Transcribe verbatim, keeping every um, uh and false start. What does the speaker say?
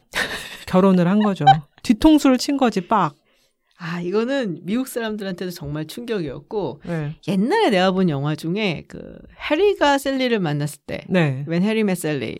결혼을 한 거죠. 뒤통수를 친 거지 빡. 아, 이거는 미국 사람들한테도 정말 충격이었고 네. 옛날에 내가 본 영화 중에 그 해리가 셀리를 만났을 때 네. 웬 해리 맷 셀리